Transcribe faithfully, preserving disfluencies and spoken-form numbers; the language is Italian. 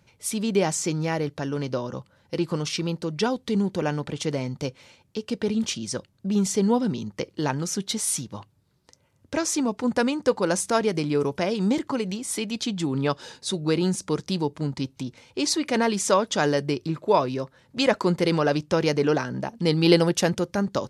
Si vide assegnare il pallone d'oro, riconoscimento già ottenuto l'anno precedente e che per inciso vinse nuovamente l'anno successivo. Prossimo appuntamento con la storia degli europei mercoledì sedici giugno su guerinsportivo punto it e sui canali social de Il Cuoio. Vi racconteremo la vittoria dell'Olanda nel millenovecentottantotto.